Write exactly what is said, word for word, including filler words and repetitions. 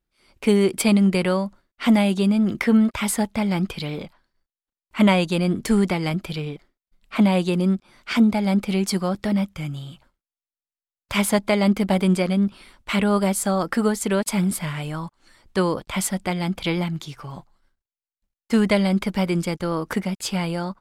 그 재능대로 하나에게는 금 다섯 달란트를, 하나에게는 두 달란트를, 하나에게는 한 달란트를 주고 떠났더니 다섯 달란트 받은 자는 바로 가서 그곳으로 장사하여 또 다섯 달란트를 남기고 두 달란트 받은 자도 그같이 하여